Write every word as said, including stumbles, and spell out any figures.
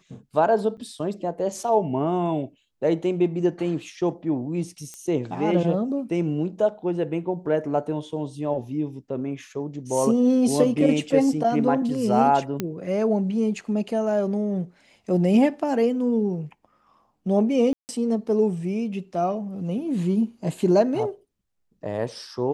várias opções, tem até salmão, daí tem bebida, tem chopp, whisky, cerveja, Caramba. tem muita coisa, é bem completo. Lá tem um sonzinho ao vivo também, show de bola. Sim, O isso aí que eu ia te ambiente assim perguntar do ambiente, climatizado. pô. É, o ambiente, como é que ela. Eu não. Eu nem reparei no, no ambiente, assim, né? Pelo vídeo e tal. Eu nem vi. É filé mesmo? É show